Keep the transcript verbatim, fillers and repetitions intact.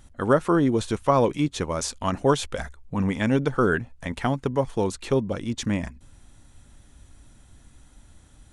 A referee was to follow each of us on horseback when we entered the herd and count the buffaloes killed by each man.